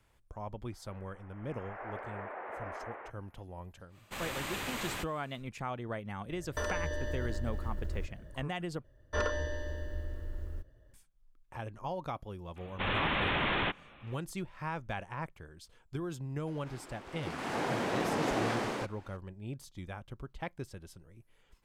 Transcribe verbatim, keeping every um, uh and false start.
probably somewhere in the middle, looking from short-term to long-term. Right, like we can't just throw out net neutrality right now. It is a fact that there is no competition, and that is a... At an oligopoly level or monopoly level, once you have bad actors, there is no one to step in. And this is where the federal government needs to do that to protect the citizenry.